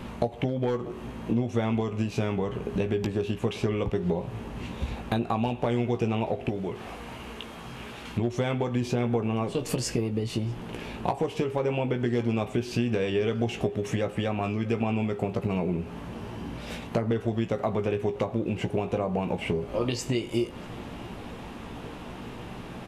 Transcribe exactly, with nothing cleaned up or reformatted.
oktober, november, december, dat heb ik gezien verschil op ik bouw. En amman payung wordt in oktober. November, december. Wat soort verschil is het? Het verschil van de man bij ik doen afvisie, dat je je bos kopen via via, maar nooit de man met contact naar ons. Dat bijvoorbeeld dat ik abadare voor tapu om zo'n contraband of zo. Oh, dus de